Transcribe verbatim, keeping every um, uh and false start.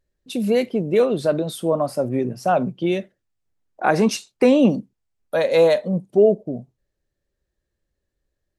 a gente vê que Deus abençoou a nossa vida, sabe? Que a gente tem é, é, um pouco